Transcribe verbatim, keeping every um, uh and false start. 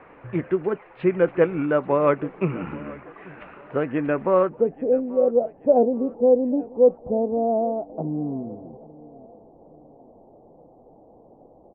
ఇటు వచ్చిన తెల్లవాడు తగిన బాధ చెయ్యరా కరులు కరులు కొట్టరా.